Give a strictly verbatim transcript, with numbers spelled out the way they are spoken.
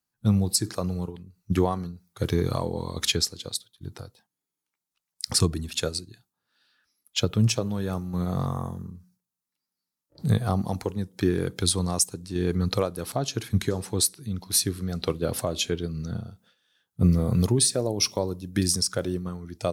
înmulțit la numărul de oameni care au acces la această utilitate sau beneficiază de ea. Și atunci noi am, am, am pornit pe, pe zona asta de mentorat de afaceri, fiindcă eu am fost inclusiv mentor de afaceri în, în, în Rusia la o școală de business care ei m-au invitat